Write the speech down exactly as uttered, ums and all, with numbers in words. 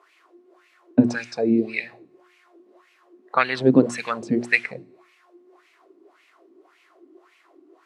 अच्छा अच्छा, ये भी है। कॉलेज में कौन से कॉन्सर्ट्स देखे?